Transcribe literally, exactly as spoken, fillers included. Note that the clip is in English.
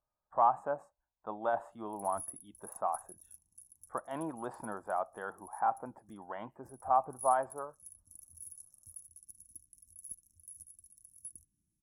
process, the less you'll want to eat the sausage. For any listeners out there who happen to be ranked as a top advisor,